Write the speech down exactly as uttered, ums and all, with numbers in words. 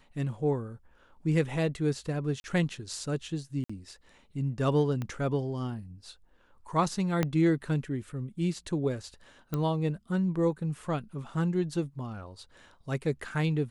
and horror, we have had to establish trenches such as these, in double and treble lines, crossing our dear country from east to west along an unbroken front of hundreds of miles, like a kind of